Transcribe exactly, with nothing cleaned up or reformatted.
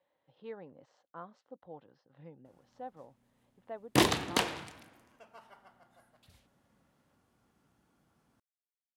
Hearing this, asked the porters, of whom there were several, if they would take time.